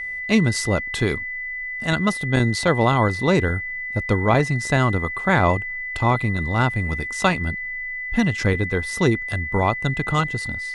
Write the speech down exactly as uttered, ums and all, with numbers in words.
Amos slept too, and it must have been several hours later that the rising sound of a crowd, talking and laughing with excitement, penetrated their sleep and brought them to consciousness.